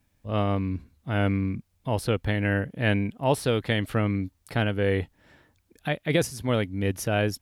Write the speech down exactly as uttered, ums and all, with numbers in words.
Um, I'm also a painter, and also came from kind of a, I, I guess it's more like mid-sized